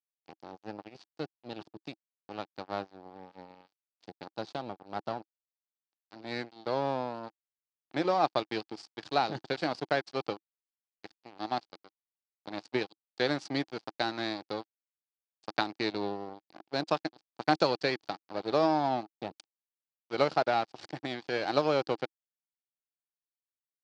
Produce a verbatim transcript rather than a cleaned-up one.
אתה זה מרגיש קצת מלאכותי, כל ההרכבה הזו שקרתה שם, אבל מה אתה אומר? אני לא... אני לא אף על וירטוס בכלל, אני חושב שהם עשו קיץ לא טוב. ממש טוב. אני אסביר. ג'יילן סמית זה שחקן טוב, שחקן כאילו... ואין שחקן שאתה רוצה איתך, אבל זה לא... זה לא אחד השחקנים ש... אני לא רואה אותו...